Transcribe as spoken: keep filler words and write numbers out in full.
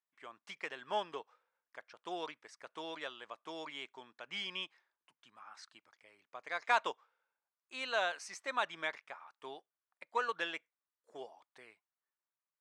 più antiche del mondo, cacciatori, pescatori, allevatori e contadini, tutti maschi perché il patriarcato. Il sistema di mercato è quello delle quote.